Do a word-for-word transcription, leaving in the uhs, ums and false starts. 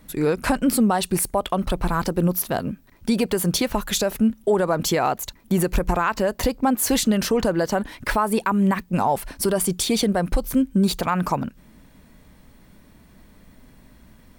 Öl könnten zum Beispiel Spot-on-Präparate benutzt werden. Die gibt es in Tierfachgeschäften oder beim Tierarzt. Diese Präparate trägt man zwischen den Schulterblättern quasi am Nacken auf, sodass die Tierchen beim Putzen nicht rankommen.